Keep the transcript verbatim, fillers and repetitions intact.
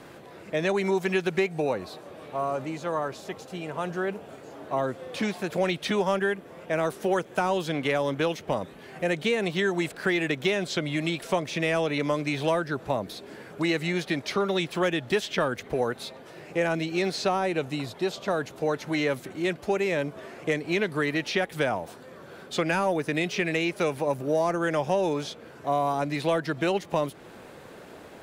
And then we move into the big boys. Uh, these are our sixteen hundred, our twenty-two hundred, and our four thousand gallon bilge pump. And again, here we've created, again, some unique functionality among these larger pumps. We have used internally threaded discharge ports, and on the inside of these discharge ports, we have in, put in an integrated check valve. So now, with an inch and an eighth of, of water in a hose uh, on these larger bilge pumps,